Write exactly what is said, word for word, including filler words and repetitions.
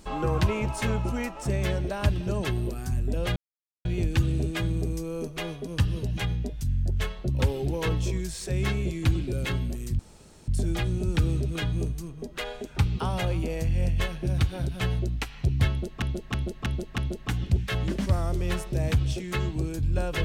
No need to pretend I know I love you. Oh, won't you say you love me too? Oh yeah. You promised that you would love me.